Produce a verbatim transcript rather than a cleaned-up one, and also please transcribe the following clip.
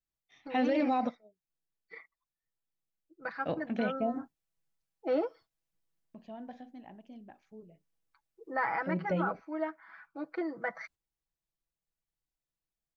احنا زي ليه؟ بعض خالص. بخاف من أو انت الضلمة. كمان. ايه؟ وكمان بخاف من الاماكن المقفوله لا، اماكن فبتضايق. مقفولة ممكن بتخ...